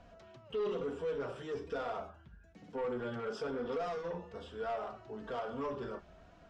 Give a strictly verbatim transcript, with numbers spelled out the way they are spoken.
todo lo que fue la fiesta por el aniversario dorado, la ciudad ubicada al norte de la